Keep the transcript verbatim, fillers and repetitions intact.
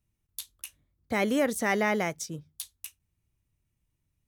Taliyar ta lalace.